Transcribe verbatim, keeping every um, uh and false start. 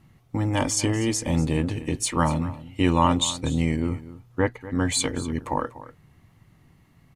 When that series ended its run, he launched the new "Rick Mercer Report".